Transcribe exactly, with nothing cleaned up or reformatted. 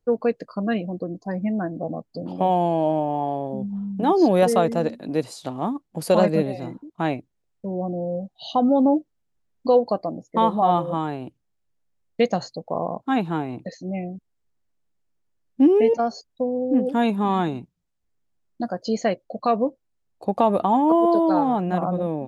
教会ってかなり本当に大変なんだなっていうのが。うはあ。ん、何のお野菜たで、で、でしたお皿あ、えっとででしたね、はい。そうあの、葉物が多かったんですけど、まあ、あはあ、の、はい。レタスとかはいはい。ですね。うん、レタスと、はいはい。なんか小さい小株小株。小株とか、ああ、なまあ、あの、るほど。